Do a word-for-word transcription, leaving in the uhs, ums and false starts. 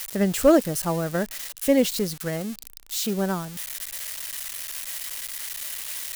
The ventriloquist, however, finished his grin. She went on.